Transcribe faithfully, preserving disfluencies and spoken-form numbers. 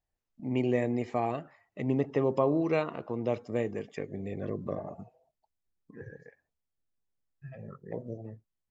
mille anni fa e mi mettevo paura con Darth Vader, cioè quindi è una roba... Eh, eh, eh,